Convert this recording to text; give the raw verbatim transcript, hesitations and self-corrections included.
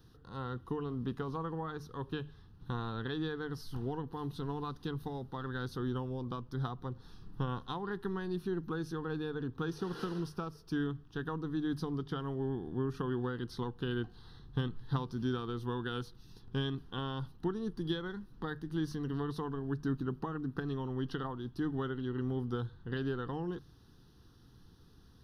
uh, coolant, because otherwise, okay, uh, radiators, water pumps and all that can fall apart, guys, so you don't want that to happen. Uh, I would recommend, if you replace your radiator, replace your thermostat too. Check out the video, it's on the channel, we'll, we'll show you where it's located and how to do that as well, guys. And uh, putting it together practically is in reverse order. We took it apart depending on which route you took, whether you remove the radiator only